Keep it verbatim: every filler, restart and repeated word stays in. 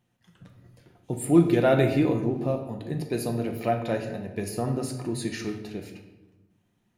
Obwohl gerade hier Europa und insbesondere Frankreich eine besonders große Schuld trifft.